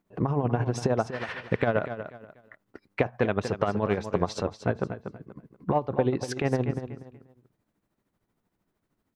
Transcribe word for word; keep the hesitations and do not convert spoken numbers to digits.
Mä haluan nähdä siellä ja käydä kättelemässä tai morjastamassa näitä lautapeliskeneen